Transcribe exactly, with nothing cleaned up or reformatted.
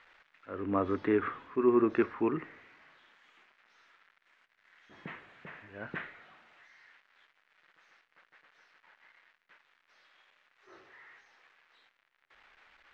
আৰু মাজতে সৰু সৰুকে ফুল ইয়া